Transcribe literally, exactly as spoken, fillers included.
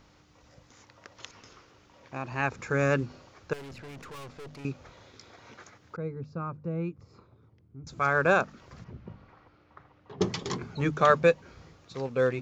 About half tread, thirty-three twelve fifty Krager soft eights. It's fired up. New carpet. It's a little dirty.